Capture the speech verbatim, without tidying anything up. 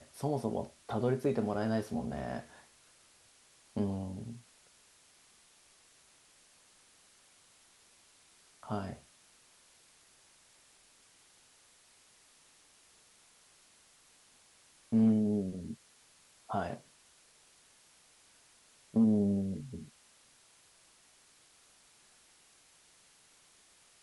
そもそもたどり着いてもらえないですもんね。うん。はい。うん。はい。うん。